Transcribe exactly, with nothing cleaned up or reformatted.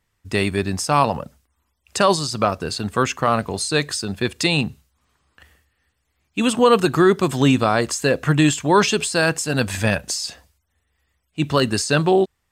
David and Solomon. It tells us about this in First Chronicles six and fifteen. He was one of the group of Levites that produced worship sets and events. He played the cymbals,